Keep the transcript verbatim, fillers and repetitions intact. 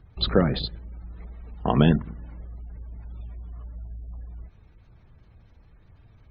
Christ. Amen.